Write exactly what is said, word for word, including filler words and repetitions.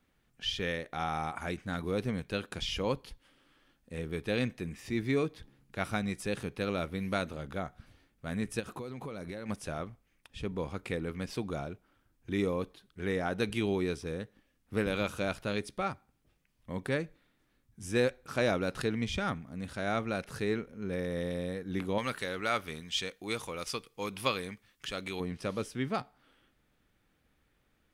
שההתנהגויות הן יותר קשות ויותר אינטנסיביות, ככה אני צריך יותר להבין בהדרגה. ואני צריך קודם כל להגיע למצב שבו הכלב מסוגל להיות ליד הגירוי הזה ולרחח את הרצפה. אוקיי? זה חייב להתחיל משם. אני חייב להתחיל ל- לגרום לכלב להבין שהוא יכול לעשות עוד דברים כשהגירוי נמצא בסביבה.